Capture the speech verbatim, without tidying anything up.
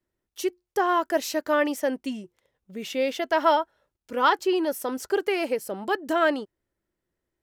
चित्ताकर्षकाणि सन्ति, विशेषतः प्राचीनसंस्कृतेः सम्बद्धानि।